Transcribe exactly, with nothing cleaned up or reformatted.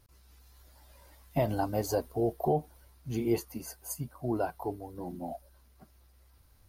En la mezepoko ĝi estis sikula komunumo.